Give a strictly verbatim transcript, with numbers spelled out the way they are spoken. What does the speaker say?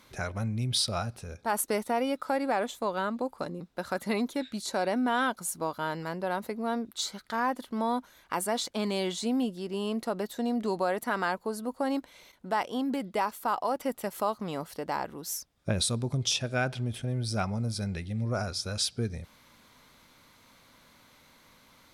تقریبا نیم ساعته. پس بهتره یه کاری براش واقعا بکنیم، به خاطر اینکه بیچاره مغز واقعا من دارم فکر می‌کنم چقدر ما ازش انرژی میگیریم تا بتونیم دوباره تمرکز بکنیم و این به دفعات اتفاق میفته در روز. و حساب بکن چقدر میتونیم زمان زندگیمون رو از دست بدیم.